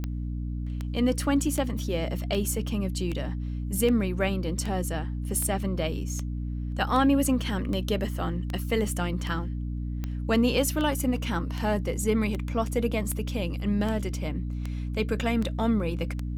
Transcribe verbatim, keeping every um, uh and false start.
In the twenty-seventh year of Asa king of Judah, Zimri reigned in Tirzah for seven days. The army was encamped near Gibbethon, a Philistine town. When the Israelites in the camp heard that Zimri had plotted against the king and murdered him, they proclaimed Omri the